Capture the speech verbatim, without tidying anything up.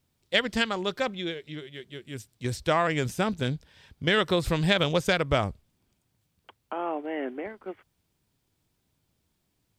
Every time I look up, you, you, you, you, you're starring in something. Miracles from Heaven. What's that about? Oh, man, Miracles.